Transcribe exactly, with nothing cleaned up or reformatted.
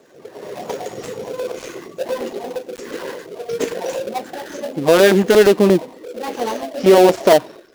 ঘরের ভিতরে দেখুন কি অবস্থা।